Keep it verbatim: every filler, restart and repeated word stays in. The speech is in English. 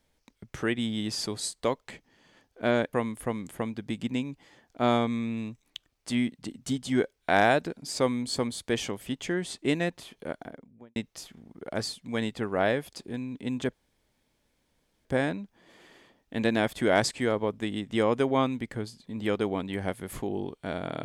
pretty so stock uh, from from from the beginning. Um, do d- did you add some some special features in it uh, when it as when it arrived in in Japan? And then I have to ask you about the the other one, because in the other one you have a full uh,